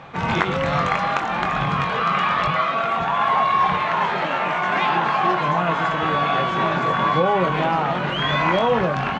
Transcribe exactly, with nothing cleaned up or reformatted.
Rolling now. Rolling.